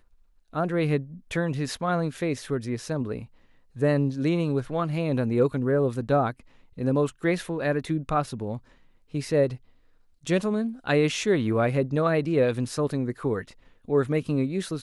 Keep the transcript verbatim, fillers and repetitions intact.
Andre had turned his smiling face towards the assembly. Then, leaning with one hand on the oaken rail of the dock, in the most graceful attitude possible, he said, "Gentlemen, I assure you I had no idea of insulting the court, or of making a useless